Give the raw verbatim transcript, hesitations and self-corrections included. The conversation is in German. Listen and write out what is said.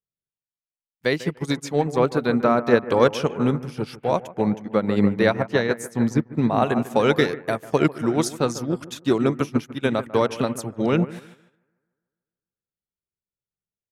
Welche Position sollte denn da der Deutsche Olympische Sportbund übernehmen? Der hat ja jetzt zum siebten Mal in Folge erfolglos versucht, die Olympischen Spiele nach Deutschland zu holen.